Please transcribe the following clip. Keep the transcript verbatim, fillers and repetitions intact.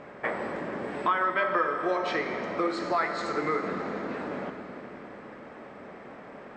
I remember watching those flights to the moon.